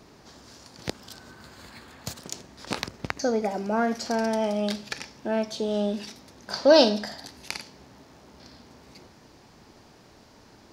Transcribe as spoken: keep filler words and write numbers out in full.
So we got Martine, Archie, Clink.